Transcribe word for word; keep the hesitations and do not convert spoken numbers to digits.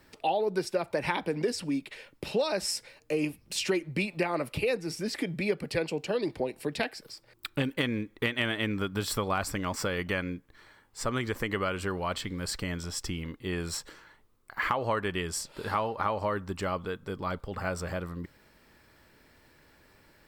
all of the stuff that happened this week, plus a straight beatdown of Kansas, this could be a potential turning point for Texas. And and and and, and the, this is the last thing I'll say. Again, something to think about as you're watching this Kansas team is how hard it is, how how hard the job that, that Leipold has ahead of him.